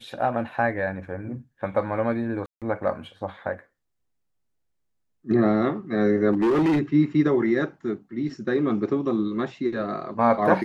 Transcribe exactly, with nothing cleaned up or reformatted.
مش امن حاجه يعني، فاهمني؟ فانت المعلومه دي اللي وصلت لك لا مش صح حاجه. آه، يعني ده بيقول لي في في دوريات بوليس دايما بتفضل ماشيه ما بتحصل